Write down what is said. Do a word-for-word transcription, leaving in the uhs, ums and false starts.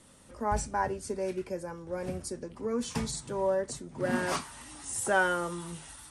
Crossbody today because I'm running to the grocery store to grab some